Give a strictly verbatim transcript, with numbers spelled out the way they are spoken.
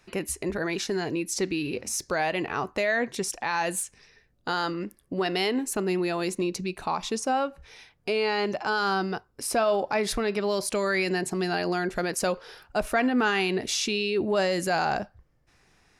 It's information that needs to be spread and out there just as um, women, something we always need to be cautious of. And um, so I just want to give a little story and then something that I learned from it. So a friend of mine, she was uh,